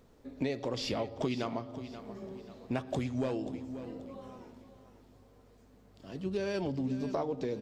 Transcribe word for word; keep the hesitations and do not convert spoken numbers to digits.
ne ngoro ciao kuinama na kuigua uri ajuge we muthuri tutagute